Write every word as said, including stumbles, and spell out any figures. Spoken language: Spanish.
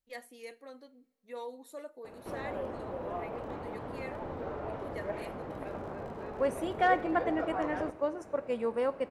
y así de pronto yo uso lo que voy a usar y lo arreglo cuando yo quiero y pues ya tengo. Pues sí, cada quien va a tener que tener sus cosas porque yo veo que